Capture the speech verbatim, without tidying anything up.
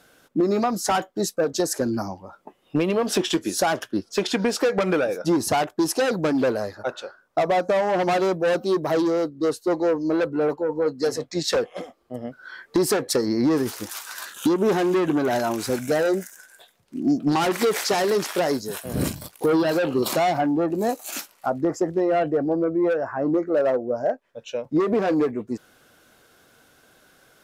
Minimum साठ piece purchase करना होगा। Minimum sixty piece? साठ पीस। सिक्सटी पीस का एक बंडल आएगा? जी, साठ पीस का एक बंडल आएगा। अच्छा। अब आता हूँ हमारे बहुत ही भाइयों दोस्तों को, मतलब लड़कों को, जैसे टी शर्ट टी शर्ट चाहिए, ये देखिए, ये भी हंड्रेड में लाया हूँ sir. Guarantee market challenge price है, कोई अगर देता है हंड्रेड में, आप देख सकते हैं यहाँ डेमो में भी हाईनेक लगा हुआ है। अच्छा। ये भी हंड्रेड रुपीज।